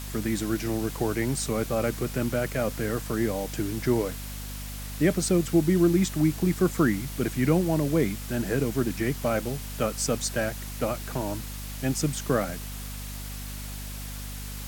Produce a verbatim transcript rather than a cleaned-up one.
for these original recordings, so I thought I'd put them back out there for y'all to enjoy. The episodes will be released weekly for free, but if you don't want to wait, then head over to jake bible dot substack dot com and subscribe.